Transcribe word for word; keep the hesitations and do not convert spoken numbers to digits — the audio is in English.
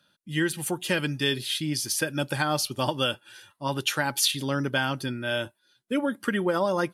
years before Kevin did. She's setting up the house with all the all the traps she learned about, and uh, they work pretty well. I like